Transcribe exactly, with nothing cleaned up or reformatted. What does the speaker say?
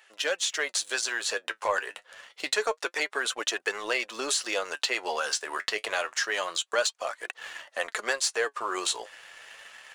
Judge Straight's visitors had departed. He took up the papers which had been laid loosely on the table as they were taken out of Treon's breast pocket, and commenced their perusal.